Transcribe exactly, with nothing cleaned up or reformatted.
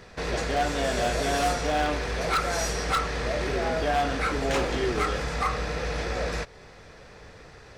Down there now, down, down. Down and towards you with it.